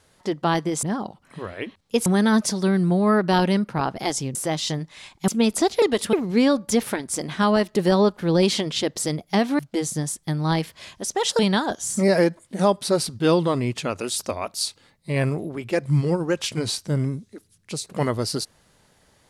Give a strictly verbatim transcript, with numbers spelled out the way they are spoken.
by this no. Right. It went on to learn more about improv as a session and it's made such a between real difference in how I've developed relationships in every business and life, especially in us. Yeah, it helps us build on each other's thoughts and we get more richness than if just one of us is.